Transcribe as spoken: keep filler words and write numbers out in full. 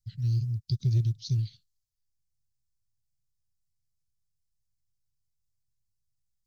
احنا نتقد هنا بصراحة.